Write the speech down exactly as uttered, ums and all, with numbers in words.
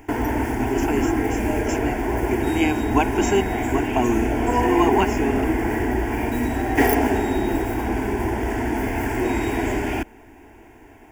That's why it's, it's, it's like you only have one person, one power. So what's your...